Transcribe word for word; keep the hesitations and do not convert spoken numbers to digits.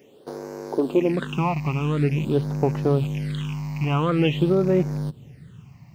کنټرول یې مخکې ورکړ، اول یې سپک شوی. د اول نه شروع دی